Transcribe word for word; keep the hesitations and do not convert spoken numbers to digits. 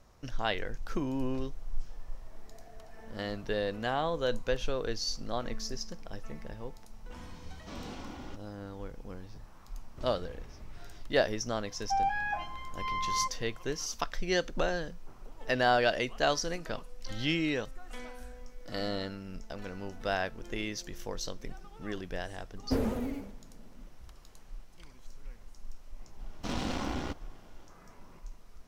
higher. Cool. And uh, now that Besho is non-existent, I think, I hope. Uh, where, where is he? Oh, there he is. Yeah, he's non-existent. I can just take this. Fuck yeah, big man. And now I got eight thousand income. Yeah. And I'm gonna move back with these before something really bad happens.